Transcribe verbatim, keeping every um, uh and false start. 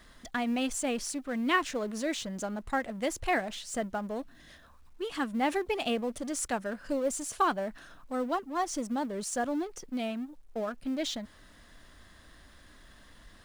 "I may say supernatural exertions on the part of this parish," said Bumble. "We have never been able to discover who is his father, or what was his mother's settlement, name, or condition."